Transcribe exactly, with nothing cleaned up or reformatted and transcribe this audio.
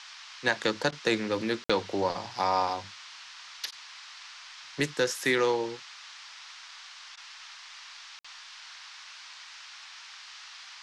Nhạc kiểu thất tình giống như kiểu của uh, mít tơ Siro.